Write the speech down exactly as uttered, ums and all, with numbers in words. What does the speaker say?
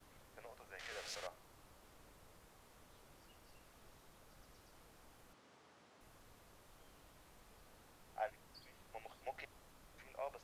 في نقطة زي كده بصراحة. عن- ممكن اه بس